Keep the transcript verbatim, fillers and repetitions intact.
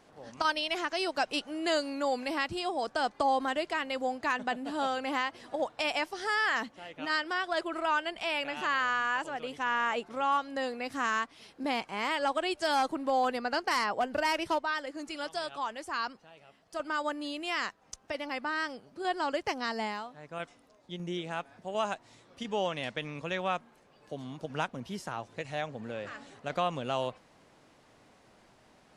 ตอนนี้นะคะก็อยู่กับอีกหนึ่งหนุ่มนะคะที่โอ้โหเติบโตมาด้วยกันในวงการบันเทิงนะคะโอ้โห เอ เอฟ ห้านานมากเลยคุณร้อนนั่นเองนะคะสวัสดีค่ะอีกรอบหนึ่งนะคะแหมเราก็ได้เจอคุณโบเนี่ยมาตั้งแต่วันแรกที่เข้าบ้านเลยคือจริงแล้วเจอก่อนด้วยซ้ำจนมาวันนี้เนี่ยเป็นยังไงบ้างเพื่อนเราได้แต่งงานแล้วใช่ก็ยินดีครับเพราะว่าพี่โบเนี่ยเป็นเขาเรียกว่าผมผมรักเหมือนพี่สาวแท้ๆของผมเลยแล้วก็เหมือนเรา